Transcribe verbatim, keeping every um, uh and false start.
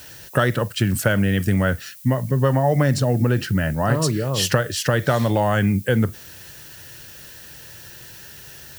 great opportunity, family and everything. My, my, but my old man's an old military man, right? Oh, yeah. Straight, straight down the line. And the